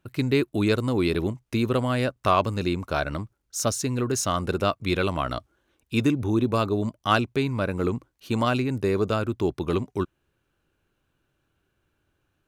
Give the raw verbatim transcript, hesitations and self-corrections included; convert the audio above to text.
പാർക്കിന്റെ ഉയർന്ന ഉയരവും തീവ്രമായ താപനിലയും കാരണം സസ്യങ്ങളുടെ സാന്ദ്രത വിരളമാണ്, ഇതിൽ ഭൂരിഭാഗവും ആൽപൈൻ മരങ്ങളും ഹിമാലയൻ ദേവദാരു തോപ്പുകളും ഉൾപ്പെടുന്നു.